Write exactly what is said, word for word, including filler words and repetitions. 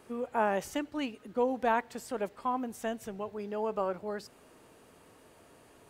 who uh, simply go back to sort of common sense and what we know about horse